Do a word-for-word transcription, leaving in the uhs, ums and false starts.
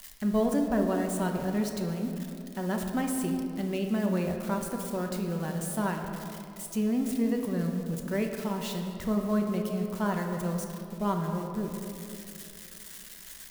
Emboldened by what I saw the others doing, I left my seat and made my way across the floor to Yoletta's side, stealing through the gloom with great caution to avoid making a clatter with those abominable boots.